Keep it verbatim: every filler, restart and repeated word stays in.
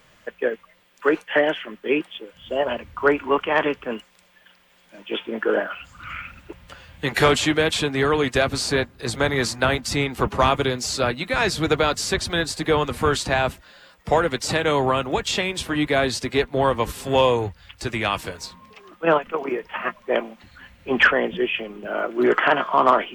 a great pass from Bates. Uh, Sam had a great look at it and, and just didn't go down. And, Coach, you mentioned the early deficit, as many as nineteen for Providence. Uh, you guys, with about six minutes to go in the first half, part of a ten oh run. What changed for you guys to get more of a flow to the offense? Well, I thought we attacked them in transition. Uh, we were kind of on our